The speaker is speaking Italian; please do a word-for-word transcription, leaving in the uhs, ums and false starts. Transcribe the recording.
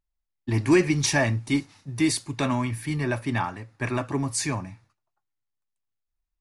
Le due vincenti disputano infine la finale per la promozione.